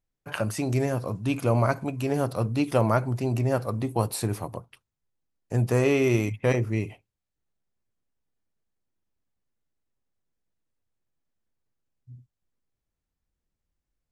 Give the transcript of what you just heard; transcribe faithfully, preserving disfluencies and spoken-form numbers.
خمسين جنيه هتقضيك، لو معاك مية جنيه هتقضيك، لو معاك ميتين جنيه هتقضيك وهتصرفها برضه. انت ايه شايف ايه؟